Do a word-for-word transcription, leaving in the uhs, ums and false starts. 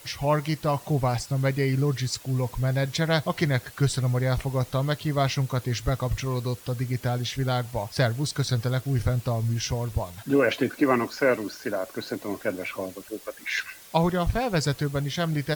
Hargita, a Kovászna megyei Logi Schoolok menedzsere, akinek köszönöm, hogy elfogadta a meghívásunkat és bekapcsolódott a digitális világba. Szervusz, köszöntelek újfent a műsorban. Jó estét kívánok, szervusz Szilárd, köszöntöm a kedves hallgatókat is. Ahogy a felvezetőben is említett,